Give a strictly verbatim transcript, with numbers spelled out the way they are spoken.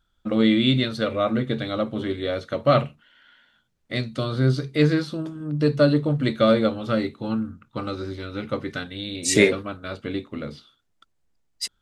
vivir y encerrarlo y que tenga la posibilidad de escapar. Entonces, ese es un detalle complicado, digamos, ahí con, con las decisiones del capitán y, y Sí. esas maneras películas.